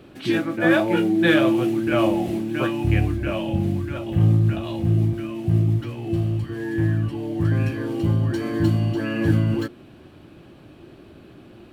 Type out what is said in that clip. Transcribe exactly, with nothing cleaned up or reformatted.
You never, never know, freaking know, no, no, no, no.